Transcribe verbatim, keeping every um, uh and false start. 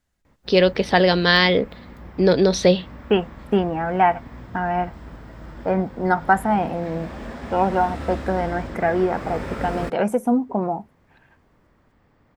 quiero que salga mal, no, no sé. Sí, sí, ni hablar. A ver, en- nos pasa en todos los aspectos de nuestra vida prácticamente. A veces somos como